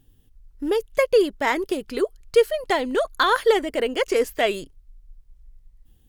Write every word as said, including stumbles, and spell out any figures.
మెత్తటి ఈ pan కేక్లు tiffin టైంను ఆహ్లాదకరంగా చేస్తాయి.